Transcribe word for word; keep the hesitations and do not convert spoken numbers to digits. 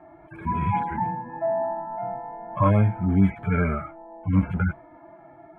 I repair. 本当だ。